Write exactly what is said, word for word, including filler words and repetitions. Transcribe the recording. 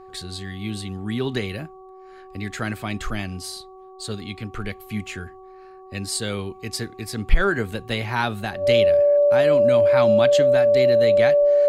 You're using real data, and you're trying to find trends so that you can predict future. And so it's a, it's imperative that they have that data. I don't know how much of that data they get,